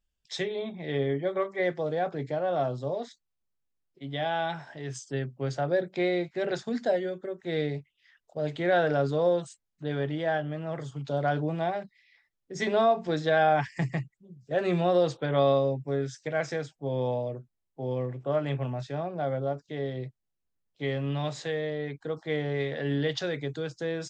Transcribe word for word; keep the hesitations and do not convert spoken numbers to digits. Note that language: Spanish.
Sí, eh, yo creo que podría aplicar a las dos y ya, este, pues a ver qué, qué resulta. Yo creo que cualquiera de las dos debería al menos resultar alguna. Y si no, pues ya, ya ni modos, pero pues gracias por, por toda la información. La verdad que, que no sé, creo que el hecho de que tú estés